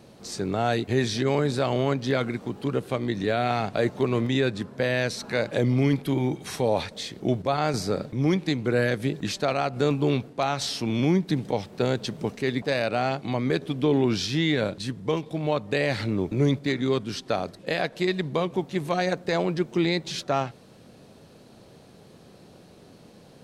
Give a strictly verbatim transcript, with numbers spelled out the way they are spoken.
Sinai, regiões onde a agricultura familiar, a economia de pesca é muito forte. O BASA, muito em breve, estará dando um passo muito importante porque ele terá uma metodologia de banco moderno no interior do estado. É aquele banco que vai até onde o cliente está.